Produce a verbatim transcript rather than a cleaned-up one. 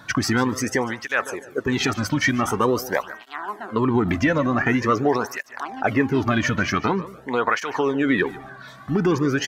семянную систему вентиляции. Это несчастный случай на садоводстве. Но в любой беде надо находить возможности. Агенты узнали что-то что-то, но я прощелкал и не увидел. Мы должны изучить